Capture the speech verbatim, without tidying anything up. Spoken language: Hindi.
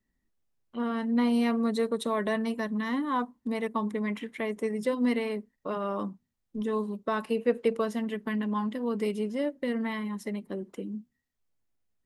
अ, नहीं, अब मुझे कुछ ऑर्डर नहीं करना है। आप मेरे कॉम्प्लीमेंट्री प्राइस दे दीजिए और मेरे अ, जो बाकी फिफ्टी परसेंट रिफंड अमाउंट है वो दे दीजिए, फिर मैं यहाँ से निकलती हूँ।